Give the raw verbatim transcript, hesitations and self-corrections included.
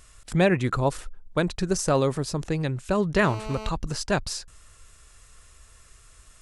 Smerdyakov went to the cellar for something and fell down from the top of the steps.